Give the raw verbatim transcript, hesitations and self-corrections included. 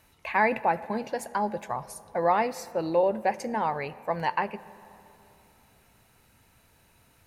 Carried by Pointless Albatross, arrives for Lord Vetinari from the Ag-